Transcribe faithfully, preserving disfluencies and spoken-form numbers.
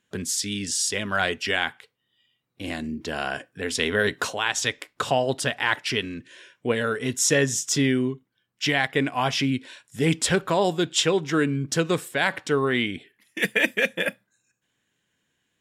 and sees Samurai Jack. And uh, there's a very classic call to action where it says to Jack and Ashi, they took all the children to the factory.